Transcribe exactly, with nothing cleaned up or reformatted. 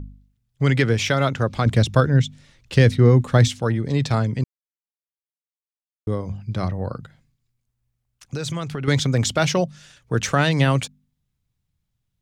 I want to give a shout out to our podcast partners, K F U O, Christ for You Anytime, K F U O dot org. This month, we're doing something special. We're trying out